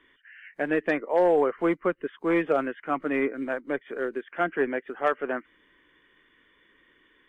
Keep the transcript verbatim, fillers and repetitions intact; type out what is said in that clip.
and they think, oh, if we put the squeeze on this company and that makes or this country, it makes it hard for them.